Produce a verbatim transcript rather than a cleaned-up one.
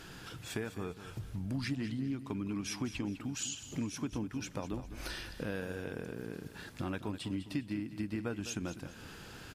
faire euh, bouger les lignes comme nous le souhaitions tous, nous souhaitons tous, pardon, euh, dans la continuité des, des débats de ce matin.